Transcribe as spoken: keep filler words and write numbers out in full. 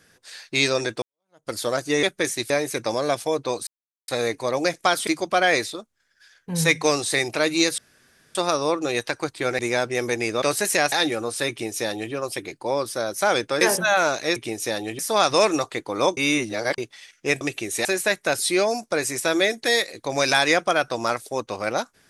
y donde todas las personas llegan específicas y se toman la foto, se decora un espacio para eso, se Mm. concentra allí esos adornos y estas cuestiones, diga bienvenido. Entonces se hace años, no sé, quince años, yo no sé qué cosa, ¿sabe? Toda Claro. esa, es quince años, esos adornos que coloco y ya aquí, en mis quince años, esa estación precisamente como el área para tomar fotos, ¿verdad?